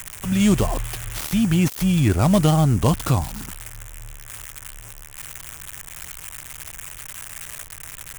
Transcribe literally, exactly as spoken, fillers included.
w dot t b c ramadan dot com